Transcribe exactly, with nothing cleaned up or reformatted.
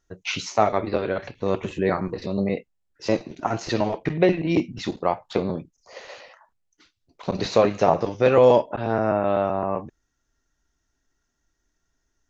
ci sta, capito, avere qualche tatuaggio sulle gambe, secondo me, se- anzi sono più belli di sopra, secondo me, contestualizzato, però eh,